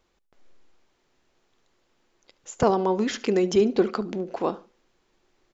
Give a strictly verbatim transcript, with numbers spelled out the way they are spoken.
стала малышкиной день только буква